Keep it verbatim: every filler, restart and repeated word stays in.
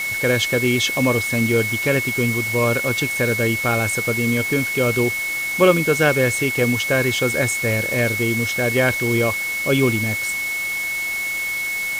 A kereskedés, a Marosszentgyörgyi Keleti Könyvudvar, a Csíkszeredai Pálász Akadémia könyvkiadó, valamint az Ábel Székely Mustár és az Eszter erdélyi mustár gyártója, a Jolimex.